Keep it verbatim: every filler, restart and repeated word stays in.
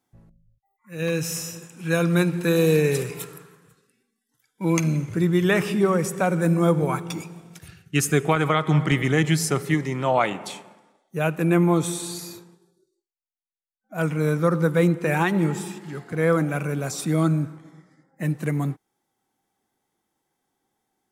Es realmente un privilegio estar de nuevo aquí. Este cu adevărat un privilegiu să fiu din nou aici. Ya tenemos alrededor de veinte años, yo creo, en la relación entre Monterrey